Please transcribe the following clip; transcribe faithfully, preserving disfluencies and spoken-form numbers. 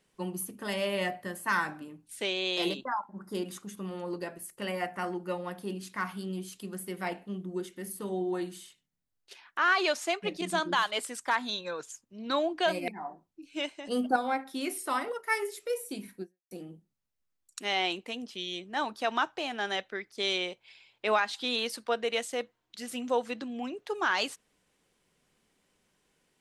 com bicicleta, sabe? É Sei. legal, porque eles costumam alugar bicicleta, alugam aqueles carrinhos que você vai com duas pessoas. Ai, eu sempre quis andar nesses carrinhos. Nunca É andei. legal. Então, aqui só em locais específicos, sim. É, entendi. Não, o que é uma pena, né? Porque eu acho que isso poderia ser desenvolvido muito mais.